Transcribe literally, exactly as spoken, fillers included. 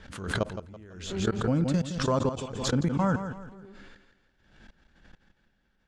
for a couple of years. You're going to struggle. It's going to be hard.